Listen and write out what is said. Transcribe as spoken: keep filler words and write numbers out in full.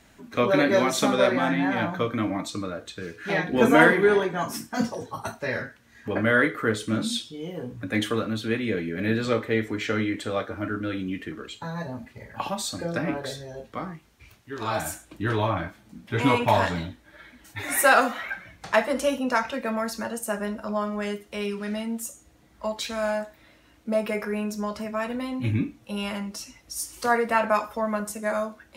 Coconut, you want some of that money? Yeah, Coconut wants some of that too. Yeah, well, because Mary, I really don't spend a lot there. Well, Merry Christmas. Thank you. And thanks for letting us video you. And it is okay if we show you to like one hundred million YouTubers. I don't care. Awesome. Go thanks. Right Bye. You're live. You're live. There's no pausing. So, I've been taking Doctor Gilmore's Meta seven along with a Women's Ultra Mega Greens multivitamin. Mm-hmm. And started that about four months ago.